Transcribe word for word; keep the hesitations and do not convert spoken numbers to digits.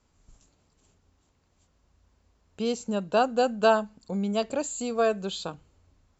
песня да да да у меня красивая душа